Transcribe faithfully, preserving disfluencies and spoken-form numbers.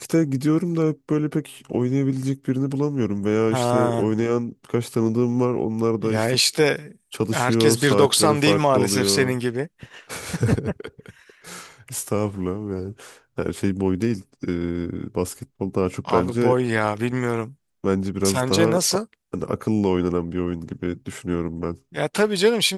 İşte gidiyorum da böyle pek oynayabilecek birini bulamıyorum veya işte Ha, oynayan birkaç tanıdığım var. Onlar da ya işte işte çalışıyor, herkes saatleri bir doksan değil farklı maalesef oluyor. senin gibi. Estağfurullah yani. Her şey boy değil. Ee, basketbol daha çok Abi bence boy ya, bilmiyorum. bence biraz Sence daha a- nasıl? hani akıllı oynanan bir oyun gibi düşünüyorum ben. Ya tabii canım,